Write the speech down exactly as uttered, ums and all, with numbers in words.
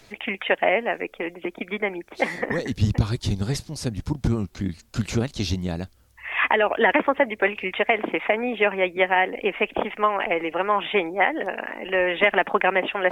culturel avec des équipes dynamiques. Ouais, et puis il paraît qu'il y a une responsable du pôle culturel qui est géniale. Alors, la responsable du pôle culturel, c'est Fanny Joria-Guiral. Effectivement, elle est vraiment géniale. Elle gère la programmation de la